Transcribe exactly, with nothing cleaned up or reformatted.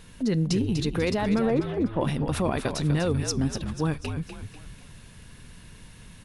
Indeed, a great admiration for him before I got to know his method of working.